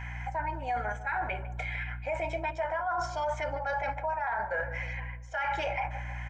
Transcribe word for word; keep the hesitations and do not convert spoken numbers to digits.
essa menina, sabe? Recentemente até lançou a segunda temporada. Só que